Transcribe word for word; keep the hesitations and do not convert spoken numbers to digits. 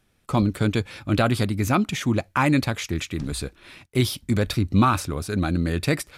kommen könnte und dadurch ja die gesamte Schule einen Tag stillstehen müsse. Ich übertrieb maßlos in meinem Mailtext